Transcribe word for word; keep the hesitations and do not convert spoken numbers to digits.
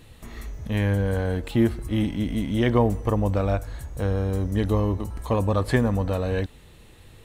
Keith i, i, i jego promodele, jego kolaboracyjne modele.